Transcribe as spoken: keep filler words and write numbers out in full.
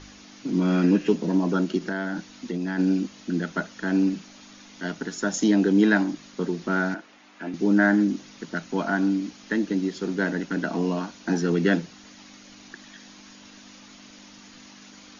menutup Ramadan kita dengan mendapatkan uh, prestasi yang gemilang berupa ampunan, ketakwaan, dan janji surga daripada Allah Azza wa Jalla.